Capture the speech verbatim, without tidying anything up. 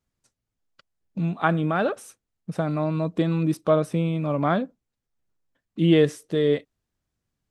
mm, animadas, o sea, no, no tienen un disparo así normal. Y este,